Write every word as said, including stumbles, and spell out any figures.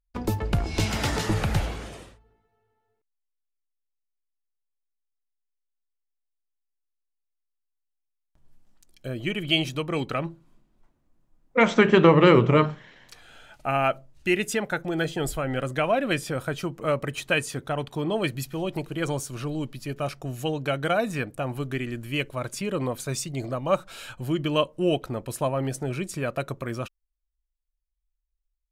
Юрий Евгеньевич, доброе утро. Здравствуйте, доброе утро. А, перед тем, как мы начнем с вами разговаривать, хочу а, прочитать короткую новость. Беспилотник врезался в жилую пятиэтажку в Волгограде. Там выгорели две квартиры, но в соседних домах выбило окна. По словам местных жителей, атака произошла